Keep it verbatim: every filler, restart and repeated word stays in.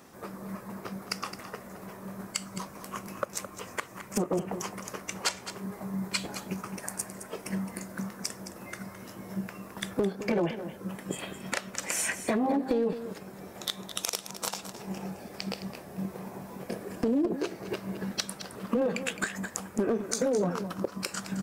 Ừ, cái đồ này chấm nhánh tiêu. Ừ. Ừ. Ừ. Ừ.